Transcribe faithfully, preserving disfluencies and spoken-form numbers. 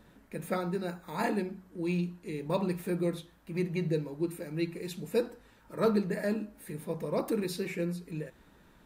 كان في عندنا عالم وبابليك فيجرز كبير جدا موجود في امريكا اسمه فيد. الراجل ده قال في فترات الريسيشنز اللي